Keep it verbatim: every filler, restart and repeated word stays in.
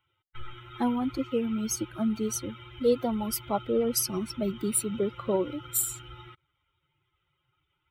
I want to hear music on Deezer. Play the most popular songs by Daisy Berkowitz.